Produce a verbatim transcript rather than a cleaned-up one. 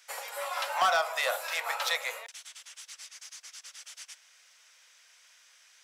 Mad up there, keep it jiggy.